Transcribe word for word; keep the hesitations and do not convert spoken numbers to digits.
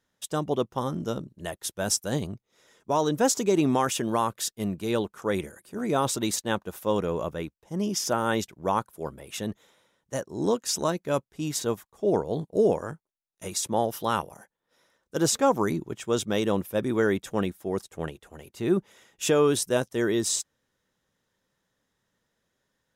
stumbled upon the next best thing. While investigating Martian rocks in Gale Crater, Curiosity snapped a photo of a penny-sized rock formation that looks like a piece of coral or a small flower. The discovery, which was made on February twenty-fourth, twenty twenty-two, shows that there is